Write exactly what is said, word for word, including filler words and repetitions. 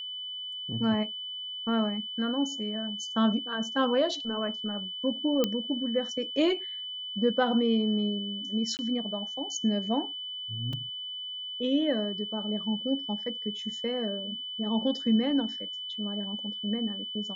Mmh mh. Ouais. Ouais, ouais. Non, non, c'est, heu, c'était un vi ah, c'était un voyage qui m'a ouais, qui m'a beaucoup, heu, beaucoup bouleversée et de par mes mes mes souvenirs d'enfance, neuf ans Mmh mh. et heu, de par les rencontres, en fait, que tu fais, heu, les rencontres humaines, en fait, tu vois? Les rencontres humaines avec les